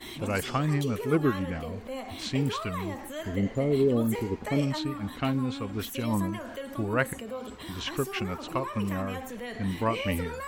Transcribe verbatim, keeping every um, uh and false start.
But I find him at liberty now, it seems to me, is entirely owing to the clemency and kindness of this gentleman who reckoned the description at Scotland Yard and brought me here.